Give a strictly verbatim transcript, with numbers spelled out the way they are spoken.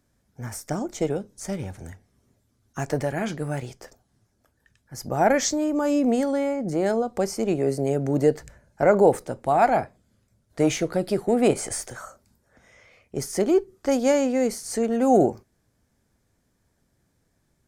Настал черед царевны. А Тодораж говорит: «С барышней, мои милые, дело посерьезнее будет. Рогов-то пара, да еще каких увесистых. Исцелить-то я ее исцелю.